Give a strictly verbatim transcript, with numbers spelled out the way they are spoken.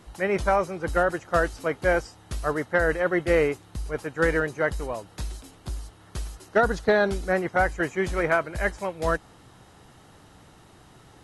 Many thousands of garbage carts like this are repaired every day with the Drader Inject-A-Weld. Garbage can manufacturers usually have an excellent warranty.